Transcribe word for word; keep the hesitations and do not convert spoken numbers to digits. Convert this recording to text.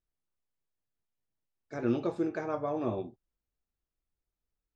Cara, eu nunca fui no carnaval, não.